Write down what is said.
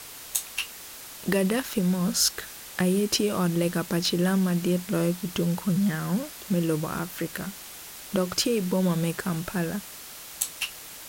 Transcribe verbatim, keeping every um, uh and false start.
Gaddafi Mosque aye tye ot lega pa cilam madit loyo ki tung kunyango me lobo Afrika dok tye i boma me Kampala.